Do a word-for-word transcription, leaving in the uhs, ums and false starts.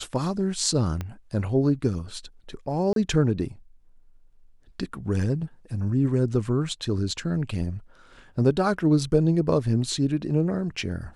Father, Son, and Holy Ghost to all eternity. Dick read and reread the verse till his turn came, and the doctor was bending above him, seated in an armchair.